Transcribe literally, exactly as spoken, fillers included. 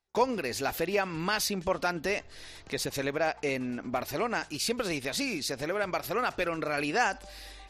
Congress, la feria más importante que se celebra en Barcelona. Y siempre se dice así, se celebra en Barcelona, pero en realidad